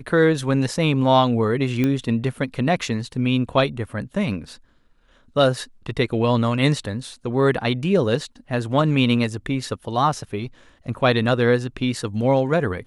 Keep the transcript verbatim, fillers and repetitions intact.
occurs when the same long word is used in different connections to mean quite different things. Thus, to take a well-known instance, the word idealist has one meaning as a piece of philosophy and quite another as a piece of moral rhetoric.